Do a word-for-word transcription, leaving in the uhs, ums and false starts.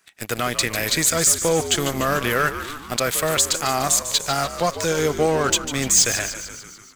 in the nineteen eighties. I spoke to him earlier and I first asked uh, what the award means to him.